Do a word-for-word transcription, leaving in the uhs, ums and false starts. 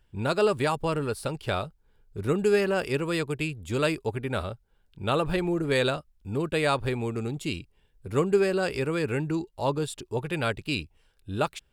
నగల వ్యాపారుల సంఖ్య రెండువేల ఇరవై ఒకటి జూలై ఒకటిన నలభై మూడు వేల నూట యాభై మూడు నుంచి రెండువేల ఇరవై రెండు ఆగస్టు ఒకటి నాటికి లక్ష.